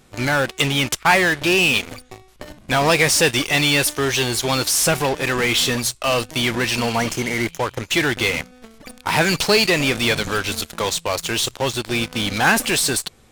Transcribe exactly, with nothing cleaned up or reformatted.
merit in the entire game. Now, like I said, the N E S version is one of several iterations of the original nineteen eighty-four computer game. I haven't played any of the other versions of Ghostbusters. Supposedly, the Master System